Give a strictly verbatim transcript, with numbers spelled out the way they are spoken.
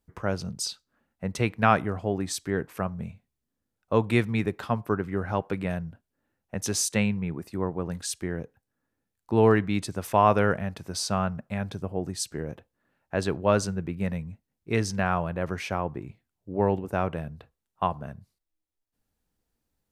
presence, and take not your Holy Spirit from me. O give me the comfort of your help again, and sustain me with your willing Spirit. Glory be to the Father, and to the Son, and to the Holy Spirit, as it was in the beginning, is now, and ever shall be, world without end. Amen.